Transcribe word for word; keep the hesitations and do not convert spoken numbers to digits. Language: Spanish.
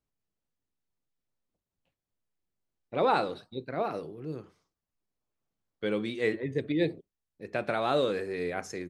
Trabado, se quedó trabado, boludo. Pero vi- el- ese pibe está trabado desde hace